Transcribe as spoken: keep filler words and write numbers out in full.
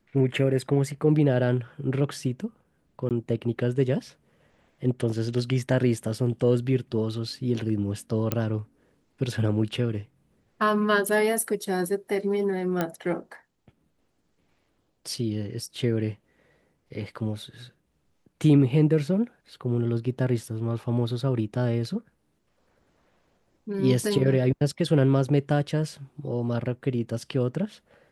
Muy chévere, es como si combinaran rockcito con técnicas de jazz. Entonces los guitarristas son todos virtuosos y el ritmo es todo raro, pero suena muy chévere. Jamás había escuchado ese término de math rock. Sí, e- es chévere. Es como s- s- Tim Henderson, es como uno de los guitarristas más famosos ahorita de eso. Y Mm, es pues chévere, no. hay unas que suenan más metachas o más rockeritas que otras,